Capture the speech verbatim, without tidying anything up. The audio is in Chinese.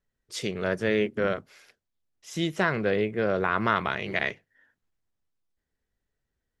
请了这个西藏的一个喇嘛吧，应该。